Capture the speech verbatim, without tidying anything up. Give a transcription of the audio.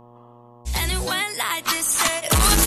And it went like this.